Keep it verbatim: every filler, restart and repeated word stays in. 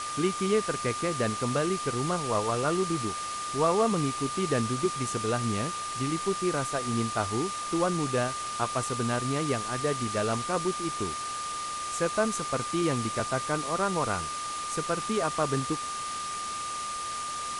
Li Qiye terkekeh dan kembali ke rumah Wawa lalu duduk. Wawa mengikuti dan duduk di sebelahnya, diliputi rasa ingin tahu, "Tuan muda, apa sebenarnya yang ada di dalam kabut itu?" "Setan seperti yang dikatakan orang-orang." "Seperti apa bentuk